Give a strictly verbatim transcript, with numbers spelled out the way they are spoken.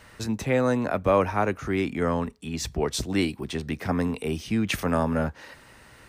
entailing about how to create your own esports league, which is becoming a huge phenomenon